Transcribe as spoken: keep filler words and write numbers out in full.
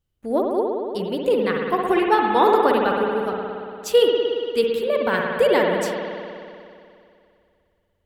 ପୁଅକୁ ଏମିତି ନାକ ଖୋଳିବା ବନ୍ଦ କରିବାକୁ କୁହ। ଛି, ଦେଖିଲେ ବାନ୍ତି ଲାଗୁଛି।